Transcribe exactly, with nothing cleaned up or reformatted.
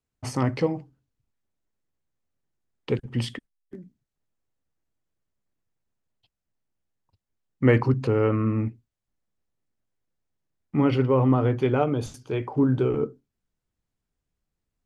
cinq ans, peut-être plus que. Mais écoute, euh, moi je vais devoir m'arrêter là, mais c'était cool de